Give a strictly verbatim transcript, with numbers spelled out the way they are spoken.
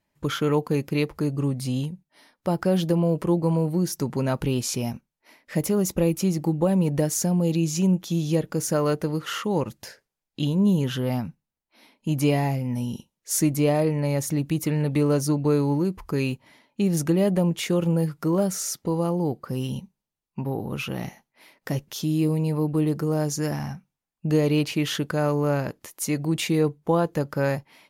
по широкой крепкой груди, по каждому упругому выступу на прессе. Хотелось пройтись губами до самой резинки ярко-салатовых шорт и ниже. Идеальный, с идеальной ослепительно-белозубой улыбкой и взглядом черных глаз с поволокой. Боже, какие у него были глаза! Горячий шоколад, тягучая патока